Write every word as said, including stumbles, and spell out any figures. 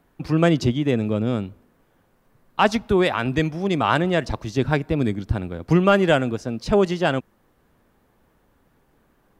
불만이 제기되는 거는 아직도 왜 안 된 부분이 많으냐를 자꾸 지적하기 때문에 그렇다는 거예요. 불만이라는 것은 채워지지 않은